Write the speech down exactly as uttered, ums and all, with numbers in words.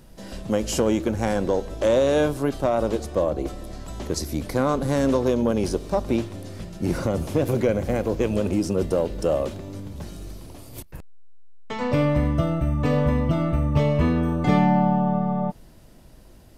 Make sure you can handle every part of its body, because if you can't handle him when he's a puppy, you are never going to handle him when he's an adult dog.